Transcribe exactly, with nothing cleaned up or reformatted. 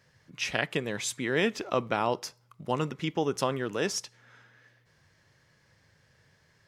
check in their spirit about one of the people that's on your list,